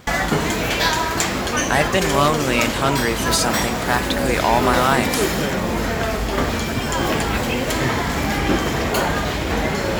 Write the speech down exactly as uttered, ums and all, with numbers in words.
I've been lonely and hungry for something practically all my life.